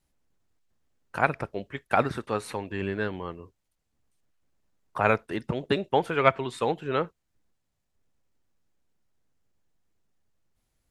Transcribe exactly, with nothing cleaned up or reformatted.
Cara, tá complicada a situação dele, né, mano? O cara, ele tá um tempão sem jogar pelo Santos, né?